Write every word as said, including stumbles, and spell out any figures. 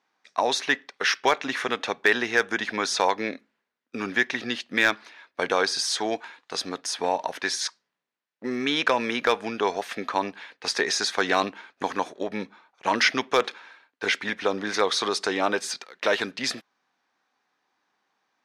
auslegt. Sportlich von der Tabelle her würde ich mal sagen, nun wirklich nicht mehr, weil da ist es so, dass man zwar auf das mega, mega Wunder hoffen kann, dass der S S V Jahn noch nach oben ranschnuppert. Der Spielplan will es auch so, dass der Jahn jetzt gleich an diesem